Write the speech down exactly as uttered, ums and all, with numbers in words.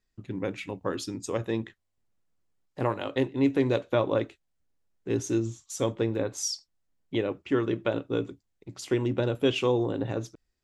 conventional person. So I think, I don't know, anything that felt like this is something that's, you know, purely ben- extremely beneficial and has